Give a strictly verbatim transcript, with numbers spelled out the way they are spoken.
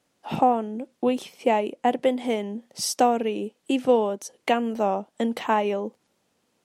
Hon, weithiau erbyn hyn, stori i fod ganddo yn cael.